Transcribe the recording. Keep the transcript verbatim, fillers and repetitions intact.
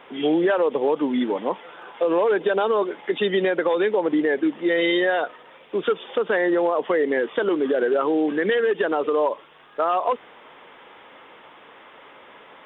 မူရတော့သဘောတူပြီးပေါ့နော်အဲ့တော့ကျန်တော့ကချင်ပြည်နယ်တကောင်စင်းကော်မတီနဲ့သူ K I A ကသူဆက်ဆံရေးရုံးအဖွဲ့နဲ့ဆက်လုပ်နေကြတယ်ဗျာဟိုနည်းနည်းပဲကျန်တာဆိုတော့ဒါ